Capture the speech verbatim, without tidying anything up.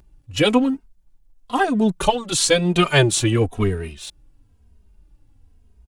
Gentlemen, I will condescend to answer your queries.